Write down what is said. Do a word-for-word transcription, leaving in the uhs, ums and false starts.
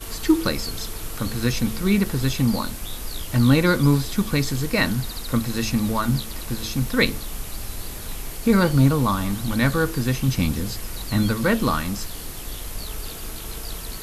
It's two places, from position three to position one, and later it moves two places again, from position one to position three. Here I've made a line whenever a position changes, and the red lines